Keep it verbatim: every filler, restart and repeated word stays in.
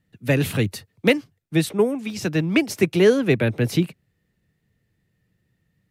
valgfrit. Men hvis nogen viser den mindste glæde ved matematik,